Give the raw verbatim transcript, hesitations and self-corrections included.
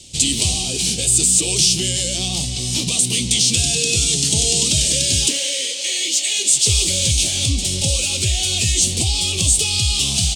Die Wahl, es ist so schwer. Was bringt die schnelle Kohle her? Geh ich ins Dschungelcamp oder werd ich Pornostar?